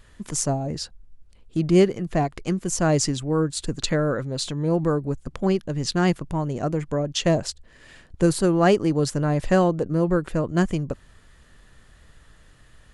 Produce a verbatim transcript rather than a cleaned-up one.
emphasize. He did, in fact, emphasize his words to the terror of Mister Milburgh with the point of his knife upon the other's broad chest, though so lightly was the knife held that Milburgh felt nothing but